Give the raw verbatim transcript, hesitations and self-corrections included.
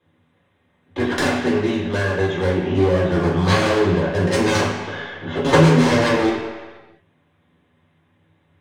discussing these matters right here as a reminder, and, and uh, so